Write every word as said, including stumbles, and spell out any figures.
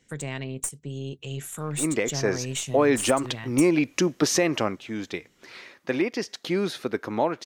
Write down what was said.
for Danny to be a first index generation as oil jumped student. Nearly two percent on Tuesday. The latest cues for the commodity